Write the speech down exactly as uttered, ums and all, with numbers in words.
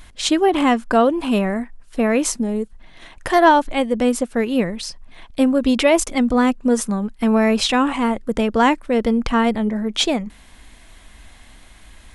She would have golden hair, very smooth, cut off at the base of her ears, and would be dressed in black muslin and wear a straw hat with a black ribbon tied under her chin.